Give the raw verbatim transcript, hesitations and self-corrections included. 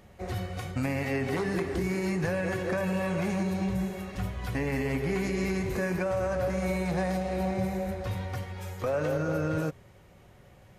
मेरे दिल की धड़कन भी तेरे गीत गाती है पल